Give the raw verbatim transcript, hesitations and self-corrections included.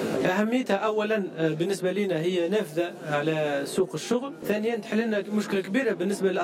أهميتها أولا بالنسبة لنا هي نافذة على سوق الشغل، ثانيا تحل لنا مشكلة كبيرة بالنسبة